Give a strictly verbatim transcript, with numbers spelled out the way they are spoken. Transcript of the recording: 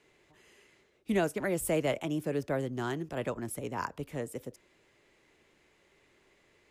You know, I was getting ready to say that any photo is better than none, but I don't want to say that because if it's